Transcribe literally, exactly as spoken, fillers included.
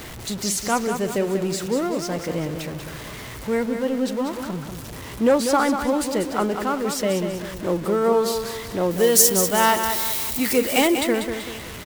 to discover that there were these worlds I could enter, where everybody was welcome. No sign posted on the cover saying, no girls, no this, no that. You could enter